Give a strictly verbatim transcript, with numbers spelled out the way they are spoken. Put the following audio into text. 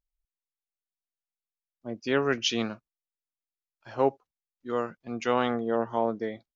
My dear Regina, I hope you're enjoying your holiday.